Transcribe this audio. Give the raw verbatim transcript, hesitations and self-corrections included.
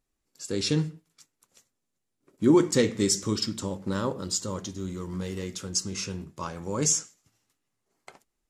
station. You would take this push to talk now and start to do your Mayday transmission by voice.